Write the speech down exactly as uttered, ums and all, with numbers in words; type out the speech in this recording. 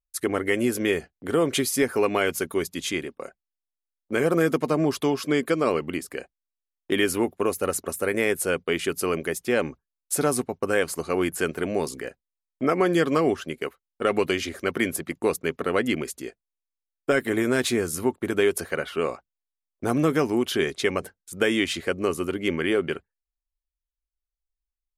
В человеческом организме громче всех ломаются кости черепа. Наверное, это потому, что ушные каналы близко. Или звук просто распространяется по еще целым костям, сразу попадая в слуховые центры мозга, на манер наушников, работающих на принципе костной проводимости. Так или иначе, звук передается хорошо. Намного лучше, чем от сдающих одно за другим ребер